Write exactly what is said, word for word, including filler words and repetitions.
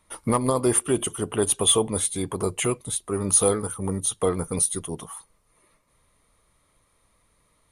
Нам надо и впредь укреплять способности и подотчетность провинциальных и муниципальных институтов.